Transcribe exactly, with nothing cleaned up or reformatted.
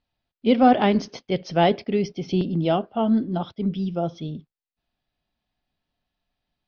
Er war einst der zweitgrößte See in Japan nach dem Biwa-See.